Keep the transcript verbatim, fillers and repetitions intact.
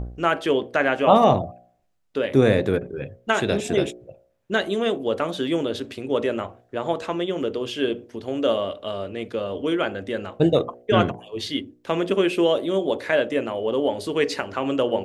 那就大家就要付。哦，对，对对对，是的，是的，那因为是的。那因为我当时用的是苹果电脑，然后他们用的都是普通的呃那个微软的电脑，真的，又要打嗯。游戏，他们就会说，因为我开了电脑，我的网速会抢他们的网。